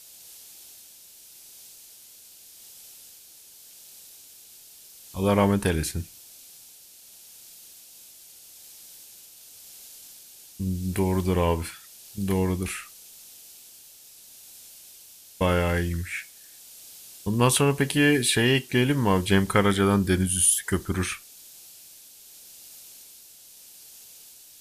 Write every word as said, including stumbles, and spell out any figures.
Allah rahmet eylesin. Doğrudur abi. Doğrudur. Bayağı iyiymiş. Ondan sonra peki şey ekleyelim mi abi? Cem Karaca'dan Deniz Üstü Köpürür.